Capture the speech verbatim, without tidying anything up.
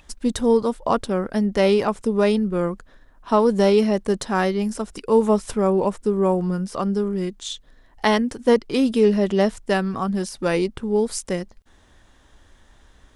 We told of Otter and they of the Wainburg, how they had the tidings of the overthrow of the Romans on the ridge, and that Egil had left them on his way to Wulfstead.